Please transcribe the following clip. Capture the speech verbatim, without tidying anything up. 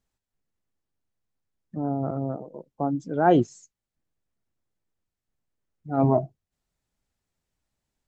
अ, कौन सा राइस? हाँ वो।